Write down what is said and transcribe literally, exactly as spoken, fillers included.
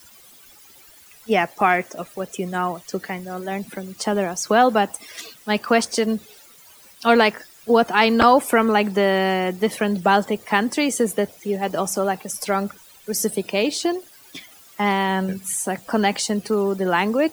yeah, part of what you know to kind of learn from each other as well. But my question, or like what I know from like the different Baltic countries, is that you had also like a strong Russification and a connection to the language.